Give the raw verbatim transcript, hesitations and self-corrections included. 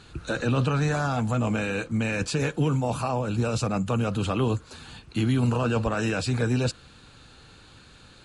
El otro día, bueno, me, me eché un mojado el día de San Antonio a tu salud y vi un rollo por allí, así que diles